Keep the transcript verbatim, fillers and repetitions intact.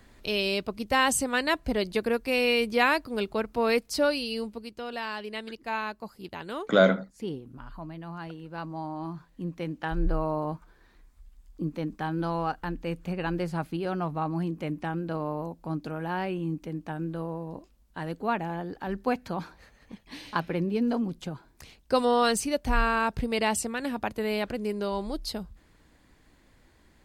Eh, poquitas semanas, pero yo creo que ya con el cuerpo hecho y un poquito la dinámica cogida, ¿no? Claro. Sí, más o menos ahí vamos intentando, intentando ante este gran desafío nos vamos intentando controlar e intentando adecuar al, al puesto, aprendiendo mucho. ¿Cómo han sido estas primeras semanas, aparte de aprendiendo mucho?